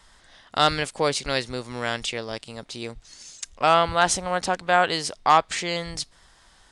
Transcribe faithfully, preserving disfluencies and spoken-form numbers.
Um, and of course, you can always move them around to your liking, up to you. Um, last thing I want to talk about is options.